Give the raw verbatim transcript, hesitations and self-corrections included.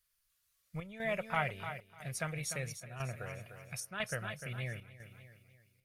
When you're at a party and somebody says banana bread, a sniper might be near you.